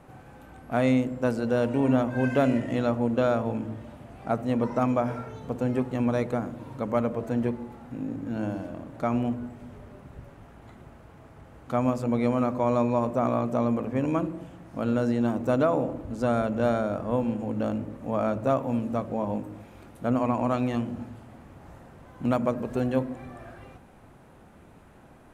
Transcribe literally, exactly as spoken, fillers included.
ay tazdaduna hudan ila hudahum, artinya bertambah petunjuknya mereka kepada petunjuk uh, kamu. Kama sebagaimana qala Allah Ta'ala, Ta'ala berfirman, wallazina tadau zadahum hudan wa atahum taqwahum, dan orang-orang yang mendapat petunjuk